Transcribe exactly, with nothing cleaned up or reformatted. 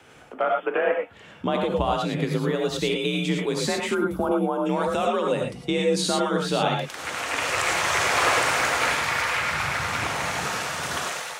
The best of the day. Michael Posnick is a real estate agent with Century twenty-one Northumberland in Summerside.